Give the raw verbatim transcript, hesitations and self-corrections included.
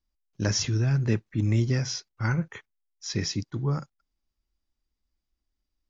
La ciudad de Pinellas Park se sitúa